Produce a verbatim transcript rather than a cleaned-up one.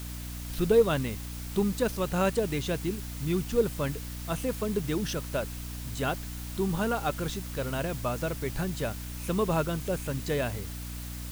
सुदैवाने, तुमच्या स्वतःच्या देशातील म्युच्युअल फंड असे फंड देऊ शकतात, ज्यात तुम्हाला आकर्षित करणाऱ्या बाजारपेठांच्या समभागांचा संचय आहे.